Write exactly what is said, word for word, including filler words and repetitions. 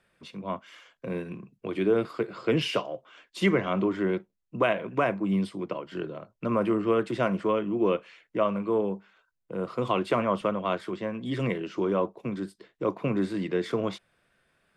情况，嗯，我觉得很很少，基本上都是外外部因素导致的。那么就是说，就像你说，如果要能够呃很好的降尿酸的话，首先医生也是说要控制要控制自己的生活习